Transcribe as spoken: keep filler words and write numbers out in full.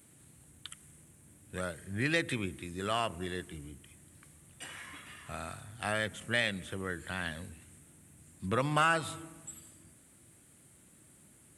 the relativity, the law of relativity. Uh, I have explained several times. Brahma's